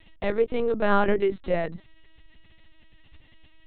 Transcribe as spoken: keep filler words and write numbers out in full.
Everything about it is dead.